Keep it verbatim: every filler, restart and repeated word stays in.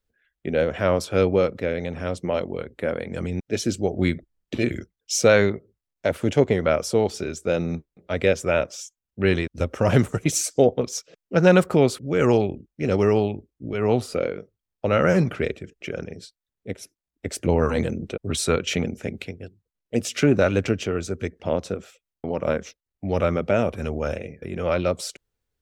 You know, how's her work going and how's my work going? I mean, this is what we do. So if we're talking about sources, then I guess that's really the primary source. And then, of course, we're all, you know, we're all, we're also on our own creative journeys, ex- exploring and researching and thinking. And it's true that literature is a big part of what I've, what I'm about in a way. You know, I love